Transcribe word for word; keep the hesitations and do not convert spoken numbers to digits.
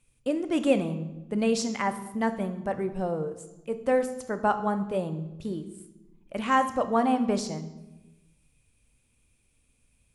In the beginning, the nation asks nothing but repose. It thirsts for but one thing, peace. It has but one ambition,